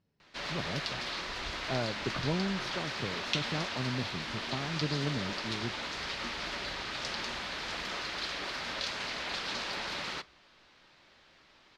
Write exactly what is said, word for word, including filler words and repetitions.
Ooh, I like that. Uh, the clone Starkiller sets out on a mission to find and eliminate the original.